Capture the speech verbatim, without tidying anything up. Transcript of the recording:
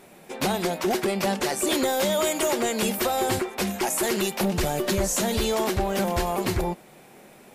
Mana kupenda kazi na wewe ndo unanifaa. Asa nikumbate asali wa moyo wangu.